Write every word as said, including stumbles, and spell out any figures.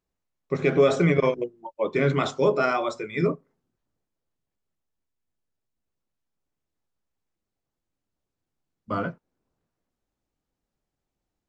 Pues que tú has tenido, o tienes mascota o has tenido. Vale.